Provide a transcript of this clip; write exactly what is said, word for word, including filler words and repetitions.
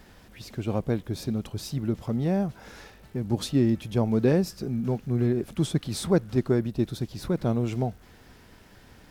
puisque je rappelle que c'est notre cible première, boursiers et étudiants modestes. Donc nous les, tous ceux qui souhaitent décohabiter, tous ceux qui souhaitent un logement